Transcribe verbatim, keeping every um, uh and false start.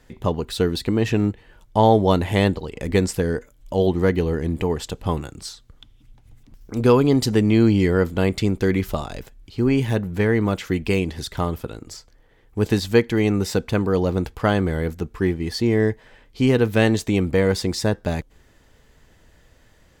Public Service Commission all won handily against their old regular endorsed opponents. Going into the new year of nineteen thirty-five, Huey had very much regained his confidence. With his victory in the September eleventh primary of the previous year, he had avenged the embarrassing setback